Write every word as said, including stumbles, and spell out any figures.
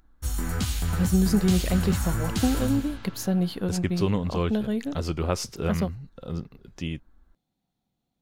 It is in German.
Also müssen die nicht eigentlich verrotten irgendwie? Gibt es da nicht irgendwie es gibt so eine und solche. Eine Regel? Also du hast ähm, so. also die